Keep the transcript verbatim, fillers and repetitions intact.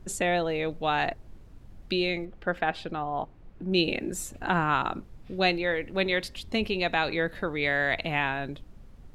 necessarily what being professional means um, when you're when you're thinking about your career and